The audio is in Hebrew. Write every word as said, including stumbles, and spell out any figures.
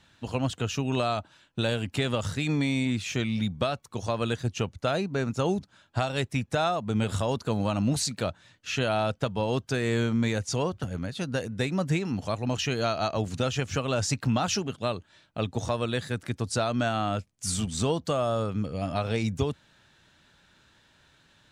בכל מה שקשור לה, להרכב הכימי של ליבת כוכב הלכת שבתאי, באמצעות הרטיטה, במרכאות כמובן המוסיקה שהטבעות אה, מייצרות. האמת שדי מדהים, מוכרח לומר שהעובדה שאפשר להסיק משהו בכלל על כוכב הלכת כתוצאה מהתזוזות, הרעידות,